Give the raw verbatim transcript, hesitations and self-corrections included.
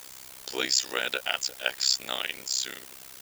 Place red at X nine soon.